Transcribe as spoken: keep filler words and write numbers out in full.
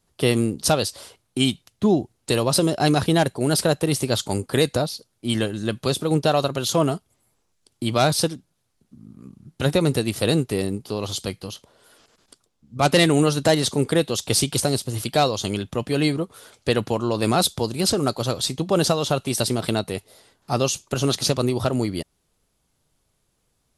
que, ¿sabes? Y tú te lo vas a, a imaginar con unas características concretas y le, le puedes preguntar a otra persona y va a ser prácticamente diferente en todos los aspectos. Va a tener unos detalles concretos que sí que están especificados en el propio libro, pero por lo demás podría ser una cosa. Si tú pones a dos artistas, imagínate, a dos personas que sepan dibujar muy bien,